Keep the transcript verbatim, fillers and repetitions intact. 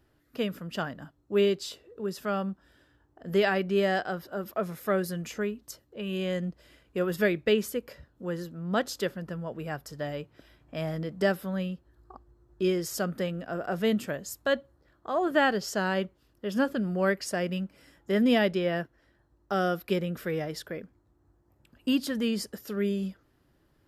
came from China, which was from the idea of, of, of a frozen treat. And you know, it was very basic, was much different than what we have today. And it definitely is something of, of interest. But all of that aside, there's nothing more exciting than the idea of getting free ice cream. Each of these three